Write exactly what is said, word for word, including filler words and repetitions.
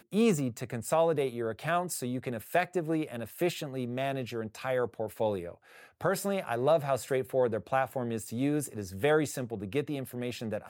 easy to consolidate your accounts so you can effectively and efficiently manage your entire portfolio. Personally, I love how straightforward their platform is to use. It is very simple to get the information that